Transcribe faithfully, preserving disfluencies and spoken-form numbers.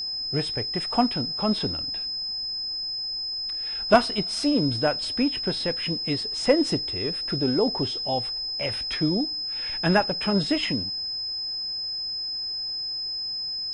respective consonant. Thus it seems that speech perception is sensitive to the locus of F two, and that the transition